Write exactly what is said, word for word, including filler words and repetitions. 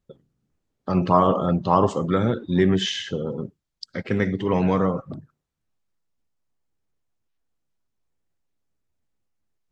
عن تع- عن تعارف قبلها، ليه مش اكنك بتقول عمارة؟